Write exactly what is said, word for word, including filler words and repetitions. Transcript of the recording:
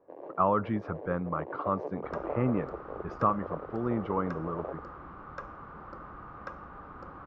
Allergies have been my constant companion. They stop me from fully enjoying the little things.